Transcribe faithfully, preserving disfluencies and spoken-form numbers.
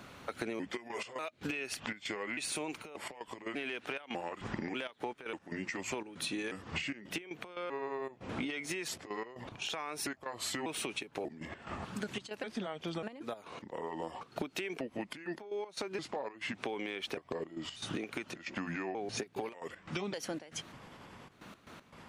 Dacă ne uităm așa de specialiști sunt că fac rănile prea mari, nu le acoperă cu nicio soluție și în timp există șanse ca să o suce pomii. Vă pricepeți la acest domeniu? Da. Da, da, da. Cu timpul, cu timpul o să dispară și pomii ăștia care, din câte știu eu, se colare. De unde sunteți?